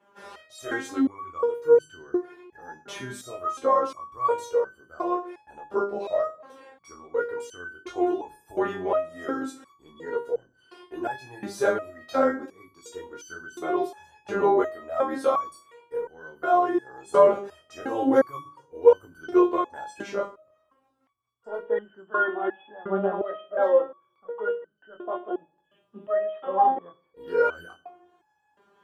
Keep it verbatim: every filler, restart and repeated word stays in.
Seriously wounded on the first tour, he earned two silver stars, a bronze star for valor, and a purple heart. General Wickham served a total of forty-one years in uniform. In nineteen eighty-seven, he retired with eight Distinguished Service Medals. General Wickham now resides in Oro Valley, Arizona. General Wickham, welcome to the Bill Buckmaster Show. Well, thank you very much. And when I wish Bill a good trip up in British Columbia. Yeah, yeah.